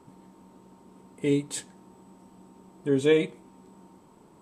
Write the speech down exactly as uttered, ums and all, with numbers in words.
eight. There's eight.